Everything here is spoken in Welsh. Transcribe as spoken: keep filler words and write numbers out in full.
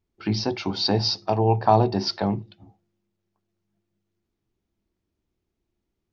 Prisau trowsus ar ôl cael y disgownt.